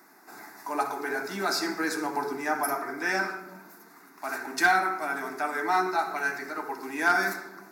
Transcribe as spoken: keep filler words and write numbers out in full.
Con las cooperativas siempre es una oportunidad para aprender, para escuchar, para levantar demandas, para detectar oportunidades.